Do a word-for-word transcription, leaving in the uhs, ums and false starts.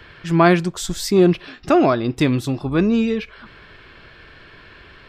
mais do que suficientes. Então, olhem, temos um Rubanias,